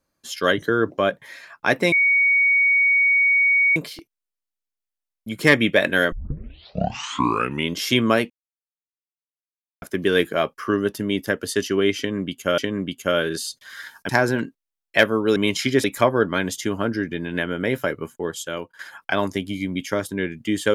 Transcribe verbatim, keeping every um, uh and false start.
striker, but I think think you can't be betting her. Sure, I mean, she might have to be like a prove it to me type of situation because because it hasn't ever really. I mean, she just covered minus two hundred in an M M A fight before, so I don't think you can be trusting her to do so.